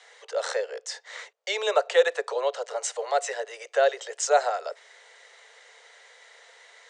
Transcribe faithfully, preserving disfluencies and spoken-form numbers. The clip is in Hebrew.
אחרת. אם למקד את עקרונות הטרנספורמציה הדיגיטלית לצה"ל